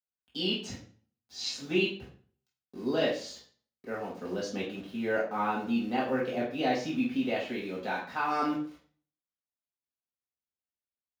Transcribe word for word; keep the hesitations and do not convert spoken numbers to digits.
Eat, sleep, list. Your home for list making here on the network at B I C B P radio dot com.